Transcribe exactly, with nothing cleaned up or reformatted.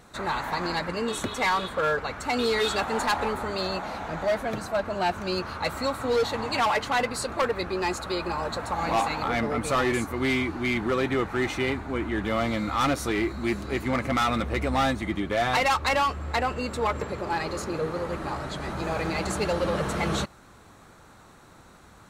Enough. I mean, I've been in this town for like ten years. Nothing's happening for me. My boyfriend just fucking left me. I feel foolish, and you know, I try to be supportive. It'd be nice to be acknowledged. That's all I'm well, saying. I'm, I'm sorry nice. you didn't. We we really do appreciate what you're doing, and honestly, we if you want to come out on the picket lines, you could do that. I don't. I don't. I don't need to walk the picket line. I just need a little acknowledgement. You know what I mean? I just need a little attention.